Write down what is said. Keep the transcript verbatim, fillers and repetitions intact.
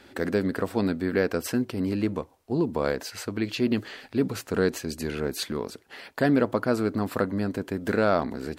Когда в микрофон объявляют оценки, они либо улыбаются с облегчением, либо стараются сдержать слезы. Камера показывает нам фрагмент этой драмы,